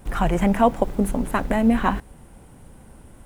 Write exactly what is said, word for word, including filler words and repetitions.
ขอดิฉันเข้าพบคุณสมศักดิ์ได้ไหมคะ